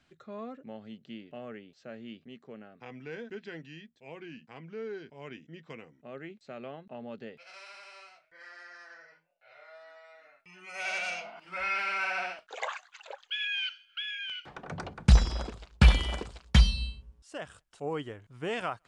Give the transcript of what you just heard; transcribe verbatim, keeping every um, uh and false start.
کار ماهیگیر آری صحیح میکنم حمله بجنگید آری حمله آری میکنم آری سلام آماده سخت اویر ورق